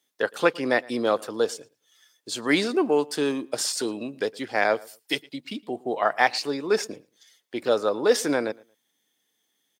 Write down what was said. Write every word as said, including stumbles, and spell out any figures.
They're clicking that email to listen. It's reasonable to assume that you have fifty people who are actually listening, because a listening